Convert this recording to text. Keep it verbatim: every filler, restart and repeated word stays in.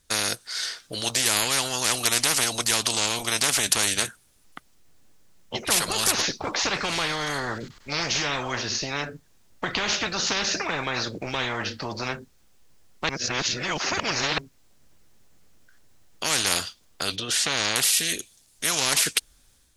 É, o Mundial é um, é um grande evento, o Mundial do LoL é um grande evento aí, né? Então, Chamou qual que, as... é- qual que será que é o maior mundial hoje, assim, né? Porque eu acho que do C S não é mais o maior de todos, né? Mas eu fui um Olha, a do C S, eu acho que